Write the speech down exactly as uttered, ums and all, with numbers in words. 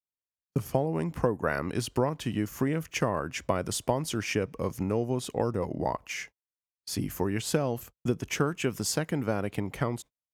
The following program is brought to you free of charge by the sponsorship of Novus Ordo Watch. See for yourself that the Church of the Second Vatican Council